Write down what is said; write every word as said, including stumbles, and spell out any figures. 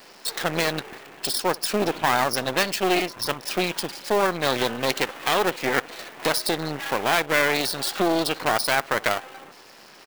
come in to sort through the piles, and eventually some three to four million make it out of here, destined for libraries and schools across Africa.